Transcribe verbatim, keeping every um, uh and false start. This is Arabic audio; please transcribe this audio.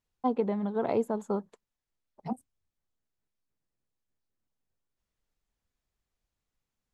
كده من غير اي صلصات.